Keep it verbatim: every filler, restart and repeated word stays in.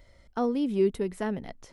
I'll leave you to examine it.